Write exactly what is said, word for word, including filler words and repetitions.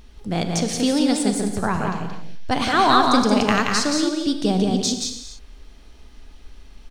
meant to feeling a sense of pride. But how often do I actually begin each